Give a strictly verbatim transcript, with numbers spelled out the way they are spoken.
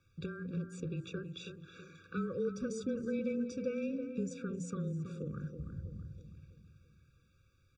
At City Church. Our Old Testament reading today is from Psalm four.